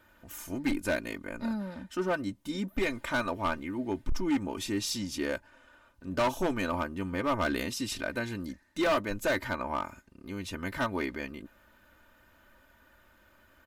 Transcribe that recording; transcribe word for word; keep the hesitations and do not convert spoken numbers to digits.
伏笔在那边的。嗯，说实话，你第一遍看的话，你如果不注意某些细节，你到后面的话你就没办法联系起来。但是你第二遍再看的话，因为前面看过一遍，你